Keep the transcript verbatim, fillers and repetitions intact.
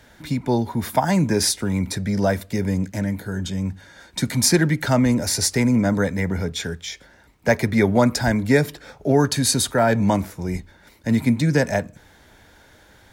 people who find this stream to be life-giving and encouraging to consider becoming a sustaining member at Neighborhood Church. That could be a one-time gift or to subscribe monthly. And you can do that at